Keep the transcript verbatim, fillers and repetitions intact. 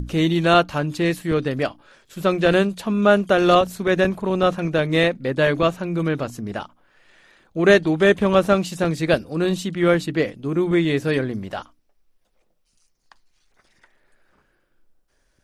개인이나 단체에 수여되며 수상자는 천만 달러 스웨덴 코로나 상당의 메달과 상금을 받습니다. 올해 노벨 평화상 시상식은 오는 십이월 십일 노르웨이에서 열립니다.